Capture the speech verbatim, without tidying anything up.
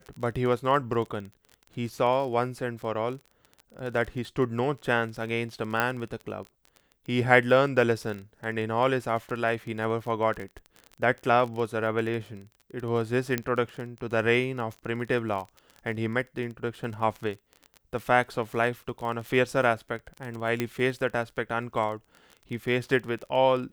but he was not broken. He saw once and for all uh, that he stood no chance against a man with a club. He had learned the lesson, and in all his afterlife he never forgot it. That club was a revelation. It was his introduction to the reign of primitive law, and he met the introduction halfway. The facts of life took on a fiercer aspect, and while he faced that aspect uncowed, he faced it with all